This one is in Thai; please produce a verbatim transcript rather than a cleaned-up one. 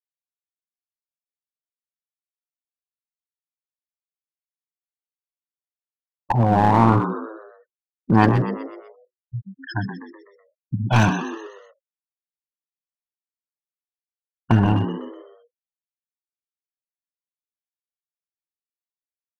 อ๋องั้นครับอาอา